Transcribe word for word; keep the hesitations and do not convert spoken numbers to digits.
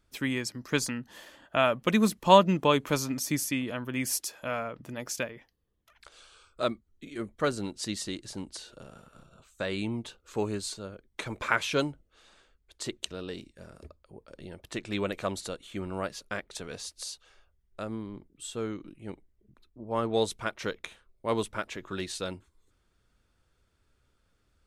three years in prison. Uh, but he was pardoned by President Sisi and released uh, the next day. Um, President Sisi isn't uh, famed for his uh, compassion, particularly, uh, you know, particularly when it comes to human rights activists. Um, so, you know, why was Patrick? Why was Patrick released then?